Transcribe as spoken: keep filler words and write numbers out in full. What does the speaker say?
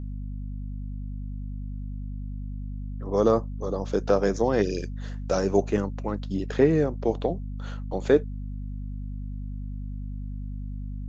Voilà, voilà, en fait, tu as raison et tu as évoqué un point qui est très important. En fait,